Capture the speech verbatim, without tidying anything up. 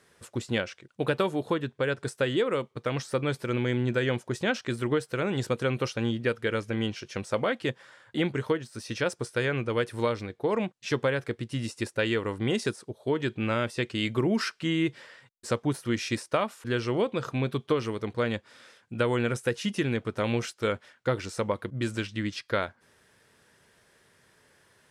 вкусняшки. У котов уходит порядка сто евро, потому что, с одной стороны, мы им не даем вкусняшки, с другой стороны, несмотря на то, что они едят гораздо меньше, чем собаки, им приходится сейчас постоянно давать влажный корм. Еще порядка пятьдесят-сто евро в месяц уходит на всякие игрушки, сопутствующий стафф для животных. Мы тут тоже в этом плане довольно расточительны, потому что как же собака без дождевичка?